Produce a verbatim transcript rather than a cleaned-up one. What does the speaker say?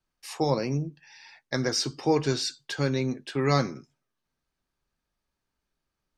falling and their supporters turning to run.